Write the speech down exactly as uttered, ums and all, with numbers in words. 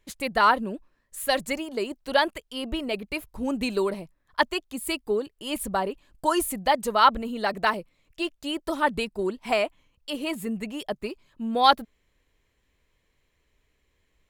ਰਿਸ਼ਤੇਦਾਰ ਨੂੰ ਸਰਜਰੀ ਲਈ ਤੁਰੰਤ ਏ ਬੀ ਨੈਗੇਟਿਵ ਖ਼ੂਨ ਦੀ ਲੋੜ ਹੈ, ਅਤੇ ਕਿਸੇ ਕੋਲ ਇਸ ਬਾਰੇ ਕੋਈ ਸਿੱਧਾ ਜਵਾਬ ਨਹੀਂ ਲੱਗਦਾ ਹੈ ਕੀ ਕੀ ਤੁਹਾਡੇ ਕੋਲ ਹੈ। ਇਹ ਜ਼ਿੰਦਗੀ ਅਤੇ ਮੌਤ